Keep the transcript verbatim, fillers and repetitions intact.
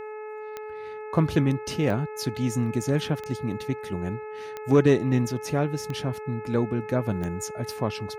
Komplementär zu diesen gesellschaftlichen Entwicklungen wurde in den Sozialwissenschaften Global Governance als Forschungsbereich